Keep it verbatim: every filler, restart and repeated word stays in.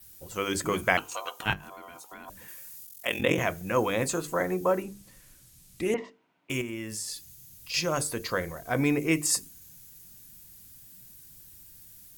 So this goes back, and they have no answers for anybody. This is just a train wreck. I mean, it's